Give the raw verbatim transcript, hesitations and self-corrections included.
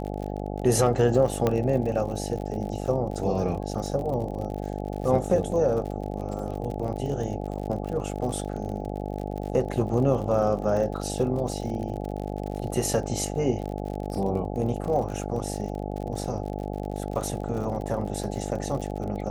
Les ingrédients sont les mêmes, mais la recette elle est différente. Voilà. Ouais, sincèrement. Ouais. Bah, en fait, ouais, pour euh, rebondir et pour conclure, je pense que en fait, le bonheur va, va être seulement si, si tu es satisfait. Voilà. Uniquement, je pense que c'est pour ça. Parce que en termes de satisfaction, tu peux ne pas